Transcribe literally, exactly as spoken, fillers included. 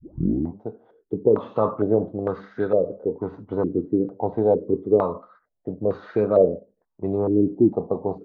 Tu podes estar, por exemplo, numa sociedade que eu, por exemplo, considero Portugal tipo uma sociedade minimamente culta para conseguir